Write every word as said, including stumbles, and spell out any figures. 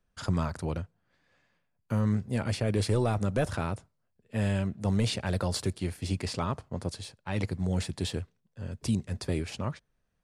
gemaakt worden. Um, ja, als jij dus heel laat naar bed gaat, uh, dan mis je eigenlijk al een stukje fysieke slaap. Want dat is eigenlijk het mooiste tussen uh, tien en twee uur 's nachts.